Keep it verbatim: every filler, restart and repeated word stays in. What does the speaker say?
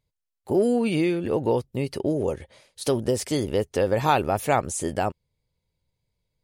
God jul och gott nytt år, stod det skrivet över halva framsidan.